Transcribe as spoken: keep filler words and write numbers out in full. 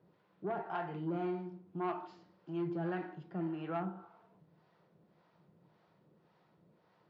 What are the landmarks near Jalan Ikan Merah?